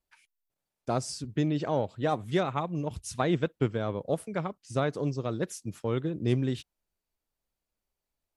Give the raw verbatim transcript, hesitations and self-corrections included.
Das bin ich auch. Ja, wir haben noch zwei Wettbewerbe offen gehabt seit unserer letzten Folge, nämlich